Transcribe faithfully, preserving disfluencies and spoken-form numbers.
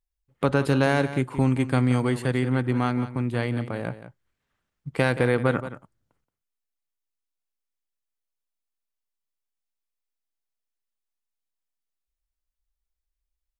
पता चला यार कि खून की कमी हो गई शरीर में, दिमाग में खून जा ही ना पाया। क्या करे पर।